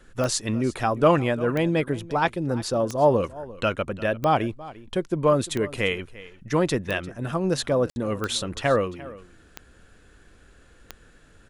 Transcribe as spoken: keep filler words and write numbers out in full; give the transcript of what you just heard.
Thus, in New Caledonia, the Rainmakers blackened themselves all over, dug up a dead body, took the bones to a cave, jointed them, and hung the skeleton over some taro leaves.